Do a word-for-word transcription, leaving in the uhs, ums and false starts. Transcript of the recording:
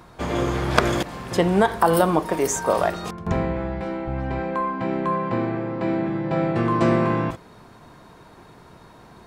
చిన్న అల్లం ముక్క తీసుకోవాలి.